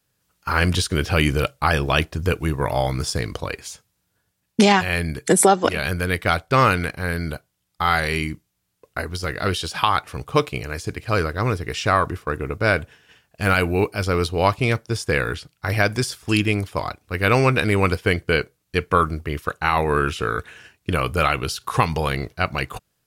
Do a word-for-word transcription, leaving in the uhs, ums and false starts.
I'm just going to tell you that I liked that we were all in the same place. Yeah. And it's lovely. Yeah. And then it got done. And I, I was like, I was just hot from cooking. And I said to Kelly, like, I want to take a shower before I go to bed. And I, wo- as I was walking up the stairs, I had this fleeting thought. Like, I don't want anyone to think that it burdened me for hours or, you know, that I was crumbling at my core.